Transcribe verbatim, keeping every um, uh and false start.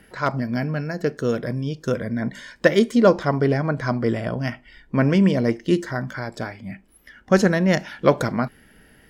ทำอย่างนั้นมันน่าจะเกิดอันนี้เกิดอันนั้นแต่ไอ้ที่เราทำไปแล้วมันทำไปแล้วไงมันไม่มีอะไรที่ค้างคาใจไงเพราะฉะนั้นเนี่ยเรากลับมา